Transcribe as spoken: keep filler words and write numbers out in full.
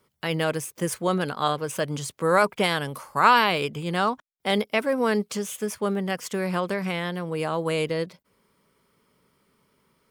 I noticed this woman all of a sudden just broke down and cried, you know? And everyone, just this woman next to her, held her hand, and we all waited.